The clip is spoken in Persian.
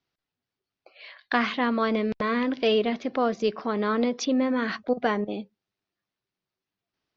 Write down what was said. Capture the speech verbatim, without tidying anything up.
قهرمان من غیرت بازیکنان تیم محبوبمه